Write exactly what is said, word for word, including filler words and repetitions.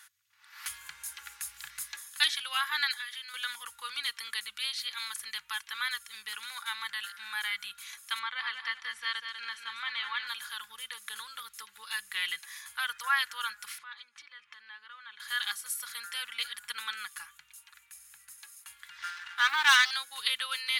Ajilwahanan ajinu lamghurkomina tingadbeji amma sin departamanat imbermo amadal maradi tamarra haltata zarat nasamane wana alkharghuri daganun dagtugu agalan artwaya toran tfa intilal tanagrawna alkhair asas khintaru li irtan manaka amara annugu edowne